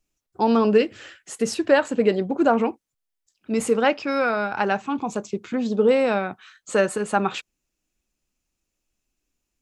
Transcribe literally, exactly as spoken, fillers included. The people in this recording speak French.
en indé. C'était super, ça fait gagner beaucoup d'argent. Mais c'est vrai qu'à euh, la fin, quand ça te fait plus vibrer, euh, ça, ça, ça marche